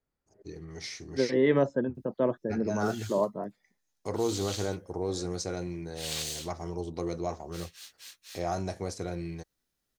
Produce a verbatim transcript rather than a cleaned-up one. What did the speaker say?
مش زي مش ايه مثلا انت بتعرف تعمله؟ يعني انا معلش لو عندك قطعك. الرز مثلا، الرز مثلا آه، بعرف اعمل رز الابيض، بعرف اعمله. آه، عندك مثلا